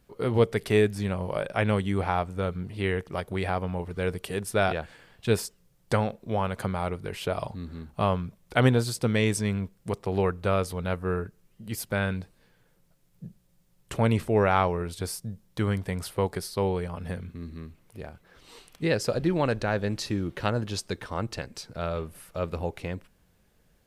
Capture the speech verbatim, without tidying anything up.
with the kids, you know, I, I know you have them here, like we have them over there, the kids that yeah. just don't want to come out of their shell. Mm-hmm. Um, I mean, it's just amazing what the Lord does whenever you spend twenty-four hours just doing things focused solely on him. Mm-hmm. Yeah. Yeah. So I do want to dive into kind of just the content of, of the whole camp